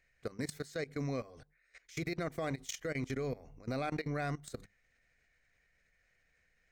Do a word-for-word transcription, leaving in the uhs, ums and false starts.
on this forsaken world, she did not find it strange at all when the landing ramps of